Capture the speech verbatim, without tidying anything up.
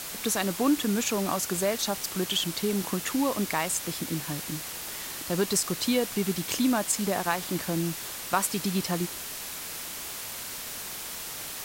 gibt es eine bunte Mischung aus gesellschaftspolitischen Themen, Kultur und geistlichen Inhalten. Da wird diskutiert, wie wir die Klimaziele erreichen können, was die Digitalisierung